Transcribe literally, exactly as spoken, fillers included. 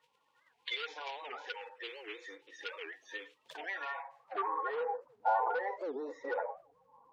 Y esa obra se mantiene y se, y se, se cuida, volver a reiniciar.